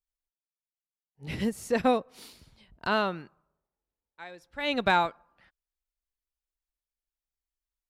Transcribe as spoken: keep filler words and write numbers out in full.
so, um, I was praying about